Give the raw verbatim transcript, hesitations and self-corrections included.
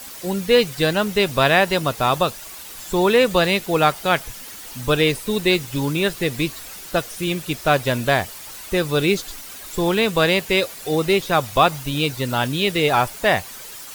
उं'दे जनम दे ब'रै दे मताबक सोह्‌लें ब'रें कोला घट्ट बरेसू दे जूनियर्स दे बिच्च तकसीम कीता जंदा ऐ ते वरिश्ठ सोह्‌लें ब'रें ते ओह्दे शा बद्ध दियें जनानियें दे आस्तै